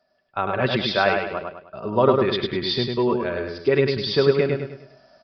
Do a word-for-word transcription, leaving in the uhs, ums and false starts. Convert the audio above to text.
Um, and as you say, like, a lot of this could be as simple as getting some silicon,